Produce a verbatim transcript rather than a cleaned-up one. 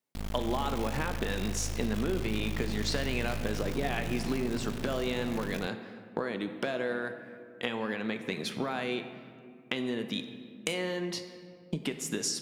a lot of what happens in the movie, because you're setting it up as like, yeah, he's leading this rebellion, we're gonna we're gonna do better, and we're gonna make things right. And then at the end, he gets this